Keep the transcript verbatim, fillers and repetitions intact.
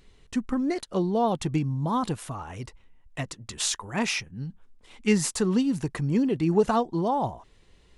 To permit a law to be modified at discretion is to leave the community without law.